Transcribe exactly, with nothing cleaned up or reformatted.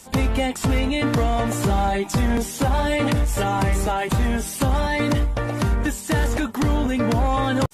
Pickaxe swinging from side to side, side, side to side. This task a grueling one.